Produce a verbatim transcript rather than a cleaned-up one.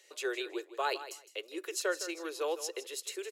journey with Byte, and you could start seeing results in just two to